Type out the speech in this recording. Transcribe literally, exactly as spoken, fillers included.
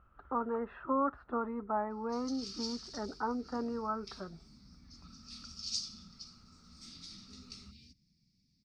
on a short story by Wayne Beach and Anthony Walton.